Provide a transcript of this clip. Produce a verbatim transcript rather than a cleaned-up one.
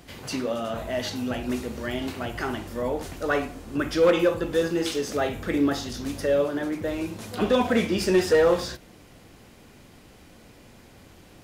to uh, actually like make the brand like kind of grow. Like majority of the business is like pretty much just retail and everything. I'm doing pretty decent in sales.